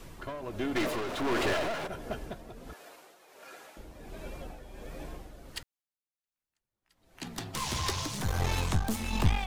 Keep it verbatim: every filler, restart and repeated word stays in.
Call of Duty for a tour cat.